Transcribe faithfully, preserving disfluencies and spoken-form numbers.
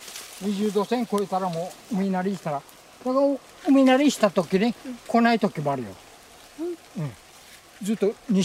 にじゅうど線超えたらもう海なりしたら、だから海なりした時ね、来ない時もあるよ。うん、ずっとに